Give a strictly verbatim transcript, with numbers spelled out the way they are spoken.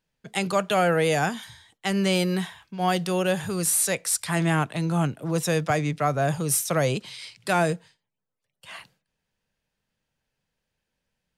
and got diarrhea. And then my daughter, who was six, came out and gone with her baby brother, who was three, go, Kat,